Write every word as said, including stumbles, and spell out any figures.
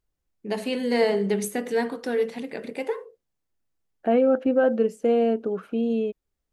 ده في ال- الدبستات اللي انا كنت وريتها لك قبل كده. ايوه، في بقى دريسات وفي